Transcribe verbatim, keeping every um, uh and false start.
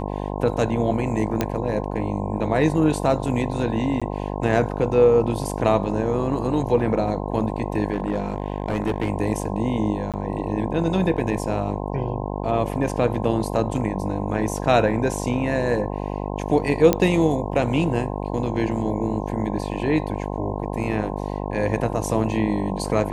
trataria um homem negro naquela época, ainda mais nos Estados Unidos ali, na época da, dos escravos, né? Eu, eu não vou lembrar quando que teve ali a, a independência ali, a, não a independência, a, a fim da escravidão nos Estados Unidos, né? Mas, cara, ainda assim é... Tipo, eu tenho, pra mim, né, que quando eu vejo algum filme desse jeito, tipo, que tenha é, retratação de, de escravidão,